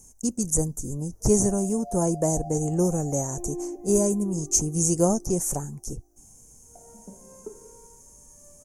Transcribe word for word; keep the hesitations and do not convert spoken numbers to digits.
I bizantini chiesero aiuto ai berberi loro alleati e ai nemici visigoti e franchi.